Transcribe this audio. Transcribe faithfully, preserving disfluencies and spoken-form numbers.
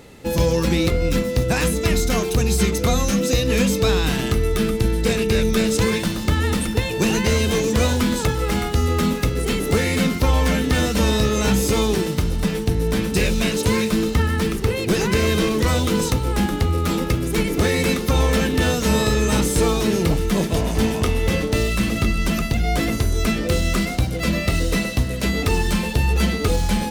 For a beating, I smashed all twenty-six bones in her spine. Then a dead man squeaked when the devil rose, waiting for another lost soul. Dead man squeaked when the devil rose, waiting for another lost soul.